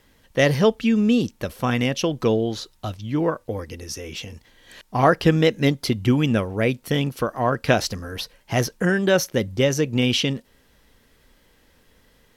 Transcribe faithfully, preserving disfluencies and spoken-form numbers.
that help you meet the financial goals of your organization. Our commitment to doing the right thing for our customers has earned us the designation